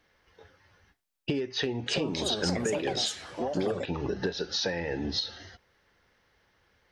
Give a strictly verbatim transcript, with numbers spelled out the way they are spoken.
He had seen kings and beggars walking the desert sands.